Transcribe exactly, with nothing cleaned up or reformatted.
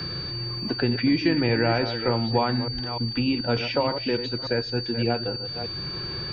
The confusion may arise from one being a short-lived successor to the other.